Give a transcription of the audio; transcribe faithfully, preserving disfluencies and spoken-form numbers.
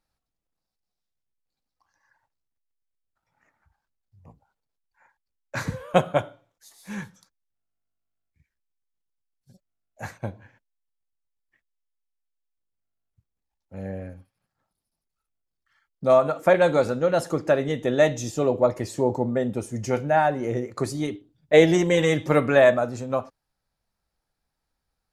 Eh. No, no, fai una cosa, non ascoltare niente, leggi solo qualche suo commento sui giornali e così elimini il problema. Dici no